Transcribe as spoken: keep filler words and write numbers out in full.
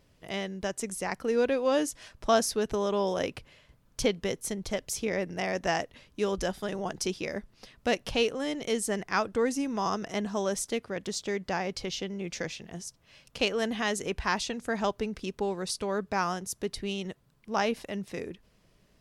And that's exactly what it was. Plus with a little like tidbits and tips here and there that you'll definitely want to hear. But Caitlin is an outdoorsy mom and holistic registered dietitian nutritionist. Caitlin has a passion for helping people restore balance between life and food.